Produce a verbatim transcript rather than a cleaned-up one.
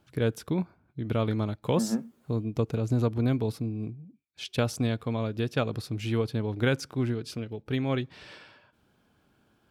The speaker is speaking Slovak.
v Grécku. Vybrali ma na Kos. Mm-hmm. To doteraz nezabudnem. Bol som šťastný ako malé dieťa, lebo som v živote nebol v Grécku, v živote som nebol pri mori.